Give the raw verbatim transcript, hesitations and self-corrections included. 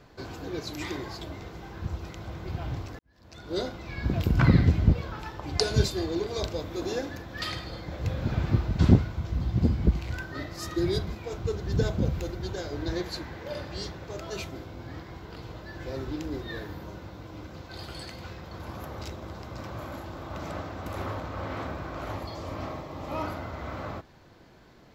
됐어, 됐어. He? Bir tanesine oldu mu la patladı ya? Devlet bir patladı, bir daha patladı, bir daha. Onlar hepsi bir patlaşmıyor. Yani bilmiyorum yani.